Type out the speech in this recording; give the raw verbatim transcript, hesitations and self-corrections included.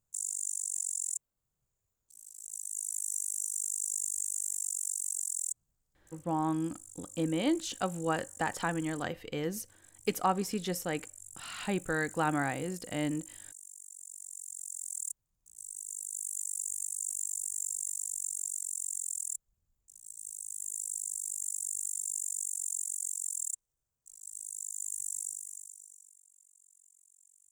Wrong image of what that time in your life is. It's obviously just like hyper glamorized, and